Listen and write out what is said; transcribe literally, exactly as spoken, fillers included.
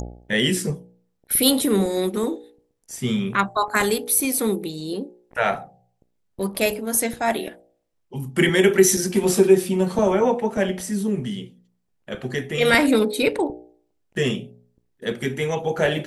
É isso? Fim de mundo, Sim. apocalipse zumbi, Tá. o que é que você faria? O- Primeiro eu preciso que você defina qual é o apocalipse zumbi. É porque Tem tem, mais de um tipo? tem. É porque tem um apocalipse